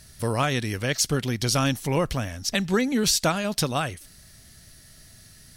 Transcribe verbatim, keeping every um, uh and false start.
variety of expertly designed floor plans, and bring your style to life.